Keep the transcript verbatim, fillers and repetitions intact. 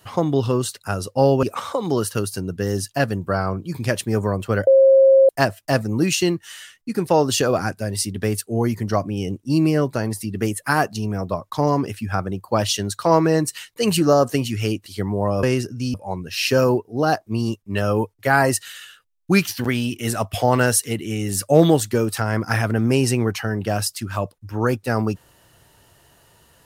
humble host, as always, humblest host in the biz, Evan Brown. You can catch me over on Twitter, F Evan Lucian. You can follow the show at Dynasty Debates, or you can drop me an email, dynastydebates at gmail dot com, if you have any questions, comments, things you love, things you hate to hear more of the on the show. Let me know, guys. Week three is upon us. It is almost go time. I have an amazing return guest to help break down week